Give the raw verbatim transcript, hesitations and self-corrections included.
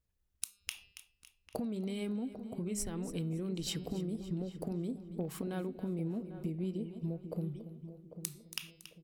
kkumi n'emu kubisamu emirundi kikumi mu kkumi ofuna lukumi mu bibiri mu kkumi.